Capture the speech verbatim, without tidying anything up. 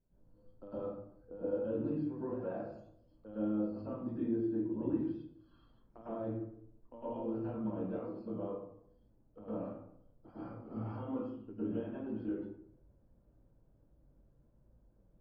uh, at least profess uh, some theistic beliefs. I always have my doubts about uh, how much advantage they're